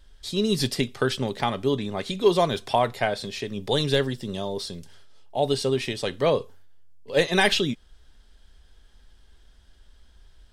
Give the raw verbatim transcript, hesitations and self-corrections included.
he needs to take personal accountability. And like, he goes on his podcast and shit, and he blames everything else and all this other shit. It's like, bro, and actually,